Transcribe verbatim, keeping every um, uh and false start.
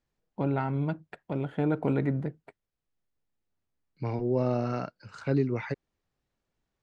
ولا عمك ولا خالك ولا جدك؟ ما هو الخال الوحيد.